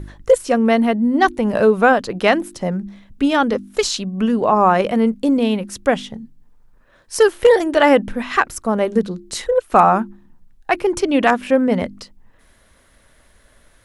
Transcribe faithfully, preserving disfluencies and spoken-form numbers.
This young man had nothing overt against him beyond a fishy blue eye and an inane expression. So, feeling that I had perhaps gone a little too far, I continued after a minute.